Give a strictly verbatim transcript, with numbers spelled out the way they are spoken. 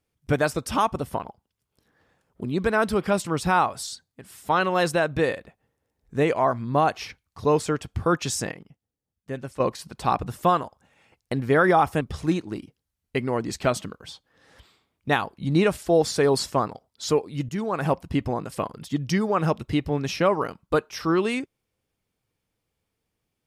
But that's the top of the funnel. When you've been out to a customer's house and finalized that bid, they are much closer to purchasing than the folks at the top of the funnel, and very often completely ignore these customers. Now, you need a full sales funnel. So you do want to help the people on the phones. You do want to help the people in the showroom. But truly,